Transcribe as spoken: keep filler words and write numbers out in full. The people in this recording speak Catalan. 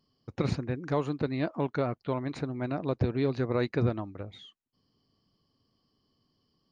Transcendent, Gauss entenia el que actualment s'anomena la teoria algebraica de nombres.